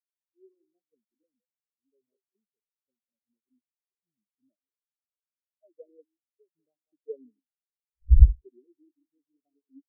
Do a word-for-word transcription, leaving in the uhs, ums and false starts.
really nothing to them, and they had people some mechanisms to know. Hey, Daniel, welcome back to Jamie. This video, we'll be talking about the